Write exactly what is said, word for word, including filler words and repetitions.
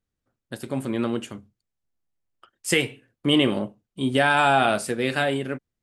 Me estoy confundiendo mucho. Sí, mínimo. Y ya se deja ir